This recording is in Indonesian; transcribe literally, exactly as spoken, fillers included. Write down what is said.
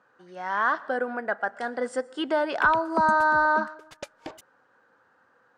Ya, baru mendapatkan rezeki dari Allah.